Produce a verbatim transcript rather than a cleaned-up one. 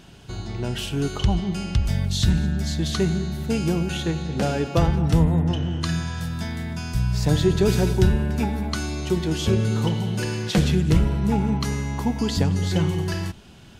让时空，谁是谁非由谁来把弄？相识纠缠不停，终究是空，痴痴恋恋，哭哭笑笑。